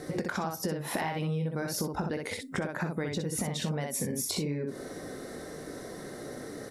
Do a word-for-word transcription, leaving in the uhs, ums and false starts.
the cost of adding universal public drug coverage of essential medicines to